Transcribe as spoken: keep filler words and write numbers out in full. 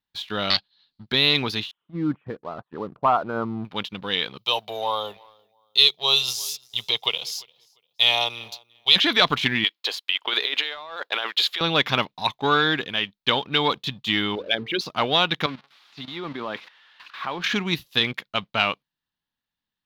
Extra. Bang was a huge hit last year. Went platinum, went to number eight on the Billboard. It was ubiquitous. And we actually have the opportunity to speak with A J R, and I'm just feeling like kind of awkward, and I don't know what to do. And I'm just, I wanted to come to you and be like, how should we think about